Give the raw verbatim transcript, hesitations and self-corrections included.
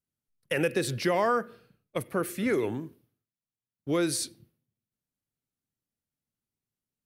and that this jar of perfume was